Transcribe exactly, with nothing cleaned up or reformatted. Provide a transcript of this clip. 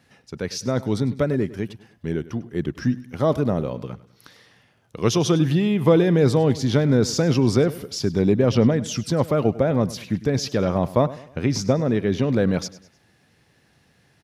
Cet accident a causé une panne électrique, mais le tout est depuis rentré dans l'ordre. Ressources Olivier, volet Maison Oxygène Saint-Joseph, c'est de l'hébergement et du soutien offert aux pères en difficulté ainsi qu'à leurs enfants résidant dans les régions de la M R C.